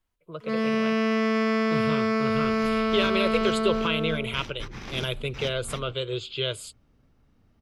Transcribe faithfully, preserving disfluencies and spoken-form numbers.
look at it anyway. Mm-hmm, mm-hmm. Yeah, I mean, I think there's still pioneering happening, and I think uh, some of it is just